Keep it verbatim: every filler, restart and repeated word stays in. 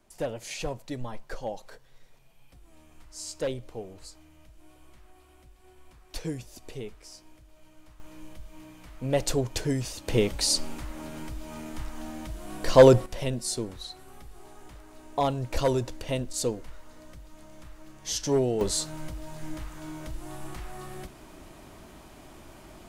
instead of shoved in my cock. Staples. Toothpicks. Metal toothpicks. Coloured pencils. Uncoloured pencil. Straws.